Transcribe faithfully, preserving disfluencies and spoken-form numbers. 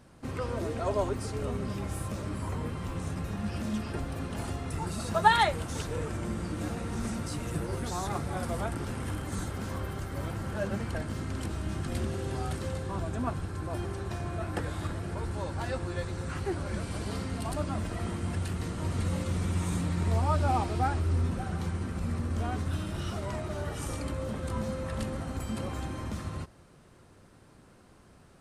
나오가 어딨어? 바이바이!